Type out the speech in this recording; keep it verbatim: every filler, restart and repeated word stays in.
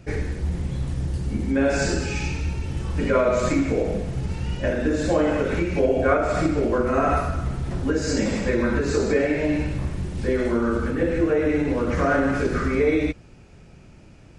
message to God's people. And at this point, the people, God's people, were not listening. They were disobeying. They were manipulating or trying to create